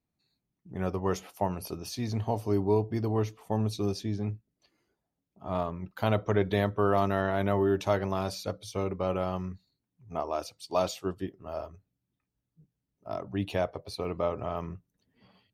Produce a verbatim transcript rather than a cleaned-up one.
you know, the worst performance of the season. Hopefully will be the worst performance of the season. Um, kind of put a damper on our, I know we were talking last episode about, um, not last episode, last review, uh, uh, recap episode about, um,